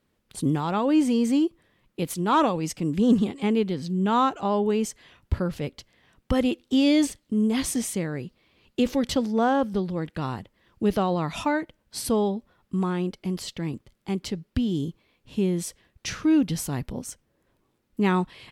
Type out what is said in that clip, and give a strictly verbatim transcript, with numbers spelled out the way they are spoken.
It's not always easy. It's not always convenient, and it is not always perfect, but it is necessary if we're to love the Lord God with all our heart, soul, mind, and strength, and to be his true disciples. Now,